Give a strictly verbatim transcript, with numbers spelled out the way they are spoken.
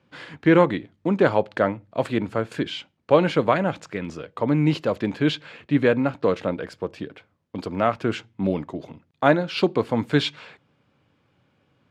Pierogi und der Hauptgang auf jeden Fall Fisch. Polnische Weihnachtsgänse kommen nicht auf den Tisch, die werden nach Deutschland exportiert. Und zum Nachtisch Mohnkuchen. Eine Schuppe vom Fisch